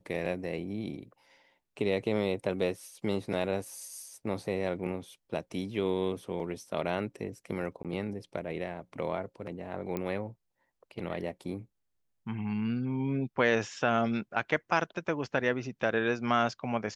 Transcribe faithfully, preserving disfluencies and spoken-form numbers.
que eras de ahí. Quería que me tal vez mencionaras, no sé, algunos platillos o restaurantes que me recomiendes para ir a probar por allá algo nuevo que no haya aquí. Mm, pues, am, ¿a qué parte te gustaría visitar? ¿Eres más como de